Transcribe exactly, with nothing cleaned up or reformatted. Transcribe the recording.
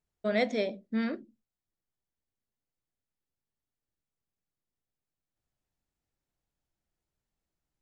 सोने थे। हम्म।